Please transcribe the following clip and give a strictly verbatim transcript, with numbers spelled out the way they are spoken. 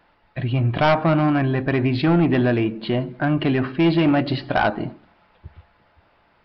Rientravano nelle previsioni della legge anche le offese ai magistrati.